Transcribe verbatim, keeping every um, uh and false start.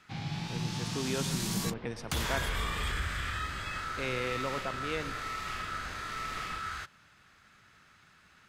en mis estudios y me tuve que desapuntar. Eh, luego también